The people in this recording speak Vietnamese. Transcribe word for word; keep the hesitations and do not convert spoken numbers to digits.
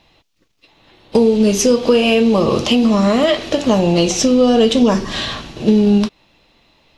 Ừ, ngày xưa quê em ở Thanh Hóa, tức là ngày xưa nói chung là ừm,